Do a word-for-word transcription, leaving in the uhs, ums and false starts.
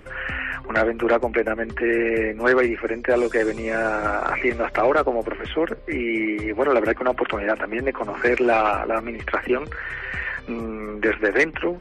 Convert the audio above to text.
una aventura completamente nueva y diferente a lo que venía haciendo hasta ahora como profesor, y bueno, la verdad que una oportunidad también de conocer la, la administración mmm, desde dentro,